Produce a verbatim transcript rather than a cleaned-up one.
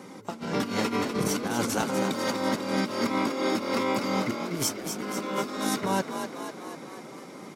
назад.